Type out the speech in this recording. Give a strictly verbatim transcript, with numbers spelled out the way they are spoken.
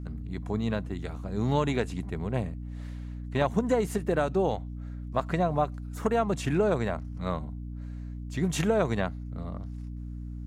이게 본인한테 이게 약간 응어리가 지기 때문에 그냥 혼자 있을 때라도 막 그냥 막 소리 한번 질러요 그냥. 어. 지금 질러요 그냥. 어.